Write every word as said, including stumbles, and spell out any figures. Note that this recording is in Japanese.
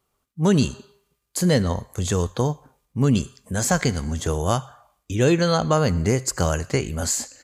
無に常の無常と無に情けの無常はいろいろな場面で使われています。